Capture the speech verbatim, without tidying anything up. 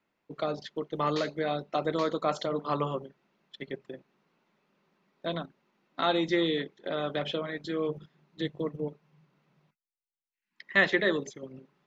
কাজ করতে ভালো লাগবে আর তাদেরও হয়তো কাজটা আরো ভালো হবে সেক্ষেত্রে, তাই না? আর এই যে আহ, ব্যবসা বাণিজ্য যে করব, হ্যাঁ সেটাই বলছি বন্ধু।